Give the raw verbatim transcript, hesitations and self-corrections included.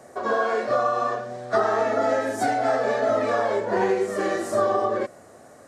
My God, I will sing hallelujah and praise his holy